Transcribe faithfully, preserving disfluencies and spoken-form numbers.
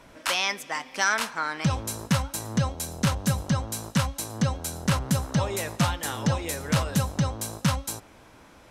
Band's back on, honey. Oye, pana, oye, brother.